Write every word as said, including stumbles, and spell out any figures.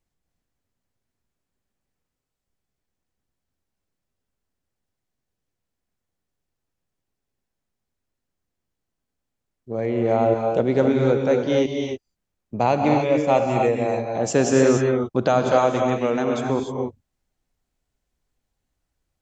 वही यार, कभी कभी तो लगता है कि भाग्य भी मेरा साथ नहीं दे रहा है, ऐसे ऐसे उतार चढ़ाव देखने पड़ रहे हैं मुझको।